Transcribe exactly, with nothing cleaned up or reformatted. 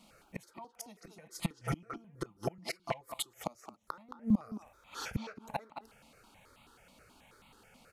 ist hauptsächlich als der Wille, der Wunsch aufzufassen, einmal